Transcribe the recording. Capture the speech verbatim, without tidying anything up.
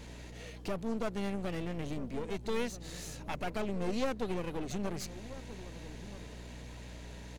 que apunta a tener un Canelones limpio. Esto es atacarlo inmediato, que la recolección de residuos